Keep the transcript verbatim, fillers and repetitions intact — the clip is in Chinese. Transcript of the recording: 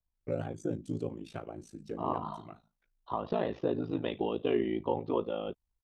人还是很注重你下班时间的样子啊，嘛。好像也是，就是美国对于工作的